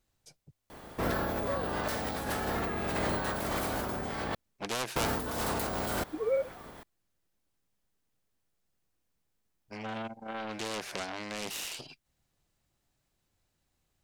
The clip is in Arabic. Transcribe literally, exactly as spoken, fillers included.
مدافع. مدافع ماشي.